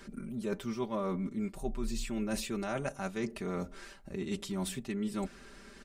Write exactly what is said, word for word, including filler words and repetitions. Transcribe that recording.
il y a toujours euh, une proposition nationale avec euh, et qui ensuite est mise en